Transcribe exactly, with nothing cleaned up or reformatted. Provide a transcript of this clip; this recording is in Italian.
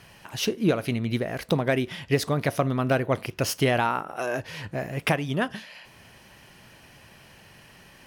Io alla fine mi diverto, magari riesco anche a farmi mandare qualche tastiera eh, eh, carina.